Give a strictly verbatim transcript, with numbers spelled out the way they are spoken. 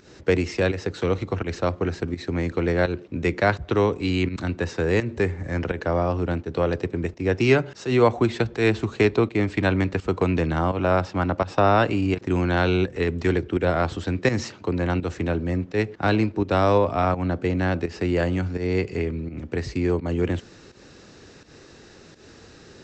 periciales sexológicos realizados por el Servicio Médico Legal de Castro y antecedentes recabados durante toda la etapa investigativa, se llevó a juicio a este sujeto, quien finalmente fue condenado la semana pasada, y el tribunal eh, dio lectura a su sentencia, condenando finalmente al imputado a una pena de seis años de eh, presidio mayor en su